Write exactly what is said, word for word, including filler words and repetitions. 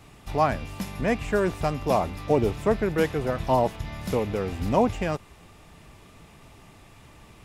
Appliance. Make sure it's unplugged or the circuit breakers are off so there's no chance